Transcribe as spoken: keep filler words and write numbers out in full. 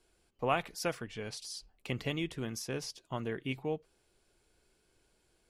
Black suffragists continued to insist on their equal